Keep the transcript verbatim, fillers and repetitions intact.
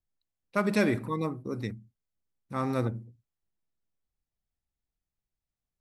Tabii tabii, konu o değil. Anladım.